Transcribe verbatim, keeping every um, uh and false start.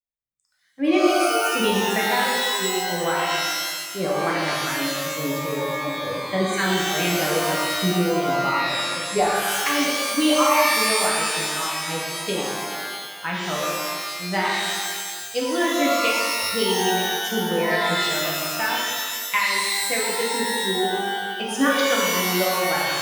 I mean, it makes sense to me because I have a few for what, you know, one of my friends is into than some rando with like two million followers. Yes. And we all realize now, I think, I hope, that influencers get paid to wear and show us stuff. And so it doesn't seem, it's not like a real like